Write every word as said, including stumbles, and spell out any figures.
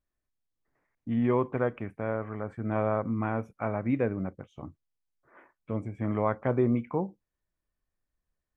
y otra que está relacionada más a la vida de una persona. Entonces, en lo académico,